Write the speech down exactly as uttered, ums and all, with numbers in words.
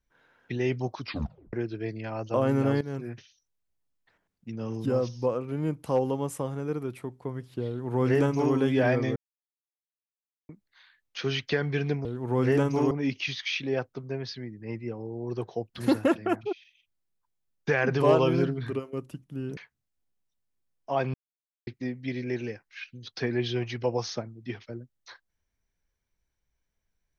Playbook'u çok görüyordu beni ya, adamın Aynen aynen. yazdığı. Ya İnanılmaz. Barry'nin tavlama sahneleri de çok komik ya. Ve Rolden bu role giriyor yani böyle. çocukken birinin Red Rolden role. Bull'unu iki yüz kişiyle yattım demesi miydi? Neydi ya? Orada koptum zaten ya. Derdim olabilir Barney'nin mi? dramatikliği. Anne birileriyle yapmış. Bu televizyoncu babası zannediyor falan.